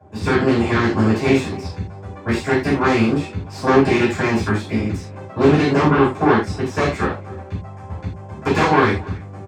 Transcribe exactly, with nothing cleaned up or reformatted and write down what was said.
certain inherent limitations. Restricted range, slow data transfer speeds, limited number of ports, et cetera. But don't worry,